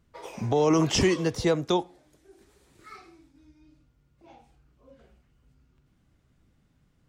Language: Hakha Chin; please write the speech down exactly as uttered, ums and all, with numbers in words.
Bawlung chuih na thiam tuk.